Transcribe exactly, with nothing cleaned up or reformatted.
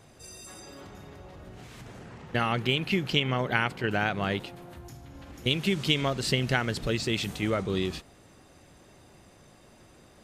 Nah, GameCube came out after that, Mike. GameCube came out the same time as PlayStation two, I believe.